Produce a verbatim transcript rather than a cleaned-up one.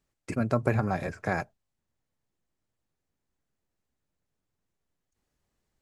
ที่มันต้องไปทำลายแอสการ์ด